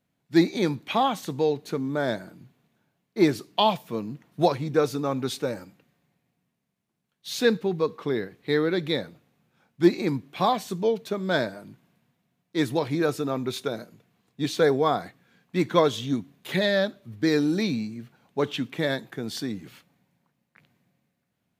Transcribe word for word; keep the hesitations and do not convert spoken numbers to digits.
The impossible to man is often what he doesn't understand. Simple but clear. Hear it again. The impossible to man is what he doesn't understand. You say, why? Because you can't believe what you can't conceive.